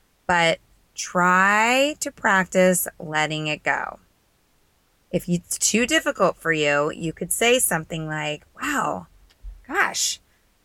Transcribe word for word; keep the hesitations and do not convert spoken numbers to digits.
but try to practice letting it go. If it's too difficult for you, you could say something like, wow, gosh,